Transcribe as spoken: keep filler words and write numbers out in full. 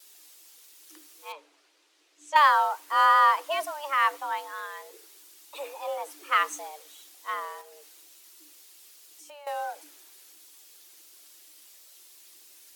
Okay. So, uh, here's what we have going on in this passage. Um, to